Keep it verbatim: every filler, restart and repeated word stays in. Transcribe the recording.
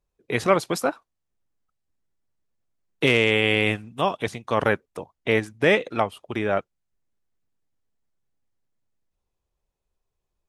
¿Esa es la respuesta? Eh, no, es incorrecto. Es de la oscuridad.